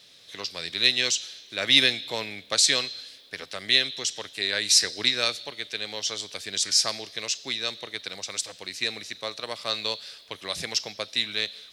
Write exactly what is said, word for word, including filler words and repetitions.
que los madrileños la viven con pasión, pero también pues porque hay seguridad, porque tenemos las dotaciones del SAMUR que nos cuidan, porque tenemos a nuestra policía municipal trabajando, porque lo hacemos compatible